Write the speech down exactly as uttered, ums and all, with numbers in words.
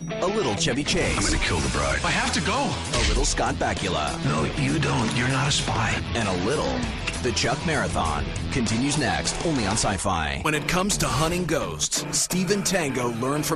A little Chevy Chase. I'm gonna kill the bride. I have to go. A little Scott Bakula. No, you don't. You're not a spy. And a little The Chuck Marathon continues next, only on Sci-Fi. When it comes to hunting ghosts, Stephen Tango learned from